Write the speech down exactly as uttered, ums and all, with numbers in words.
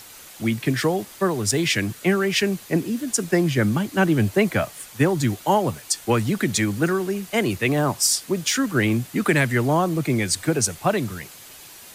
Weed control, fertilization, aeration, and even some things you might not even think of. They'll do all of it, while you could do literally anything else. With TruGreen, you can have your lawn looking as good as a putting green.